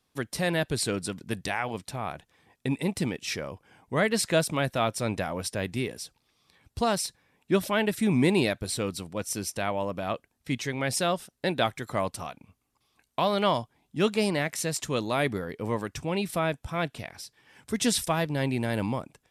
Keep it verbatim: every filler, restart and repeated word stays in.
for ten episodes of The Tao of Todd, an intimate show where I discuss my thoughts on Taoist ideas. Plus, you'll find a few mini episodes of What's This Tao All About, featuring myself and Doctor Carl Totten. All in all, you'll gain access to a library of over twenty-five podcasts for just five dollars and ninety-nine cents a month,